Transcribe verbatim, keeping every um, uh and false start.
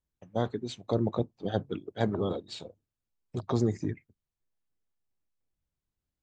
بحبها كده، اسمه كارما كات. بحب ال... بحب الورقة دي الصراحة، بتنقذني كتير.